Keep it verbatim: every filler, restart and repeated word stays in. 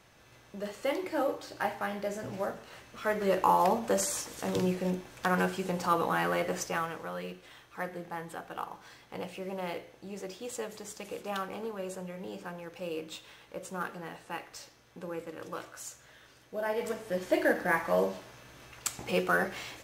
The thin coat I find doesn't warp hardly at all. This, I mean, you can, I don't know if you can tell, but when I lay this down, it really hardly bends up at all. And if you're going to use adhesive to stick it down anyways underneath on your page, it's not going to affect the way that it looks. What I did with the thicker crackle paper